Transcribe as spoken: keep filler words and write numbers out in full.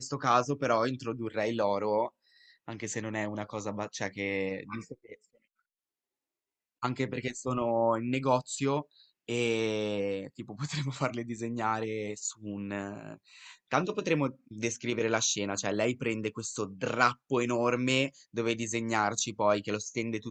questo caso però introdurrei l'oro, anche se non è una cosa, ba- cioè che, visto che anche perché sono in negozio e tipo potremmo farle disegnare su un... eh, Tanto potremmo descrivere la scena, cioè lei prende questo drappo enorme dove disegnarci poi, che lo stende